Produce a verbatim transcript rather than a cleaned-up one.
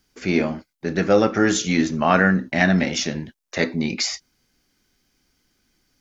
feel, the developers used modern animation techniques.